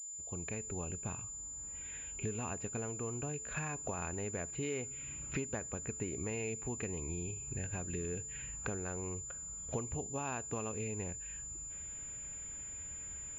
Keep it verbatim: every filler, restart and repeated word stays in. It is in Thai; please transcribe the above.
คนใกล้ตัวหรือเปล่าหรือเราอาจจะกำลังโดนด้อยค่ากว่าในแบบที่ฟีดแบ็กปกติไม่พูดกันอย่างนี้นะครับหรือกำลังค้นพบว่าตัวเราเองเนี่ย